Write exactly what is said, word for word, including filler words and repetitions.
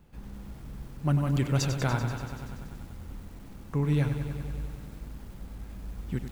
มันวันหยุดราชการรู้หรือยังหยุด